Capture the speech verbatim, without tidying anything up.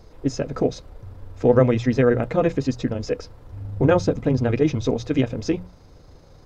is set the course. For runway three zero at Cardiff, this is two nine six. We'll now set the plane's navigation source to the F M C.